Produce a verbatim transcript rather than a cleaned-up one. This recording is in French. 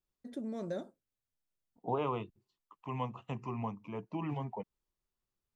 Tout le monde, hein? Oui, oui, tout le monde connaît tout le monde, Claire, tout le monde connaît.